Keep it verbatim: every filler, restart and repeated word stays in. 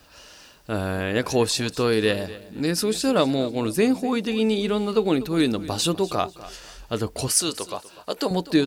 えー、公衆トイレで、そしたらもうこの全方位的にいろんなところにトイレの場所とか、あと個数とか、あとはもっと言う